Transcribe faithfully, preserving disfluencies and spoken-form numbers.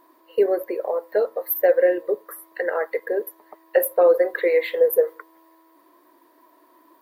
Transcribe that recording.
He was the author of several books and articles espousing creationism.